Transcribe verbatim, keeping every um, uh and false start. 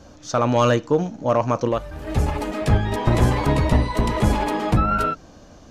Assalamualaikum warahmatullahi wabarakatuh.